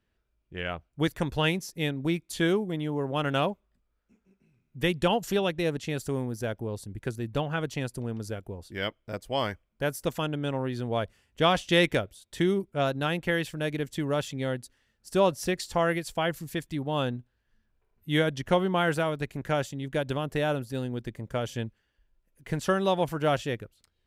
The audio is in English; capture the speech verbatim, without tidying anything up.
Yeah. With complaints in week two when you were one and oh, they don't feel like they have a chance to win with Zach Wilson because they don't have a chance to win with Zach Wilson. Yep, that's why. That's the fundamental reason why. Josh Jacobs, two, uh, nine carries for negative two rushing yards, still had six targets, five for fifty-one. You had Jacoby Myers out with the concussion. You've got Devontae Adams dealing with the concussion. Concern level for Josh Jacobs?